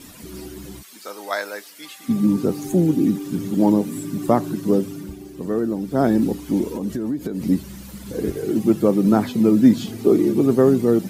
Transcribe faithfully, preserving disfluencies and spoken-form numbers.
It's as a wildlife species. It's used as food. It's one of, in fact, it was for a very long time, up to until recently, uh, it was a national dish. So it was a very, very